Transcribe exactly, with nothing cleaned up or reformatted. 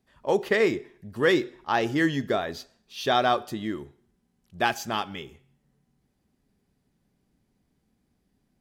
Okay, great. I hear you guys. Shout out to you. That's not me.